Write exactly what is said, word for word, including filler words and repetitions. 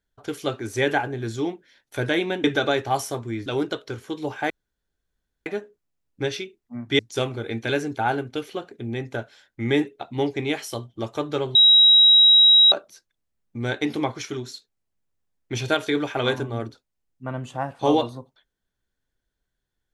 طفلك زيادة عن اللزوم، فدايمًا يبدأ بقى يتعصب وي لو أنت بترفض له حاجة ماشي، إمم. بيتذمر، أنت لازم تعلّم طفلك إن أنت من ممكن يحصل لا قدّر الله وقت ما أنتم معاكوش فلوس، مش هتعرف تجيب له حلويات آه، النهارده. ما أنا مش عارف، آه هو بالضبط.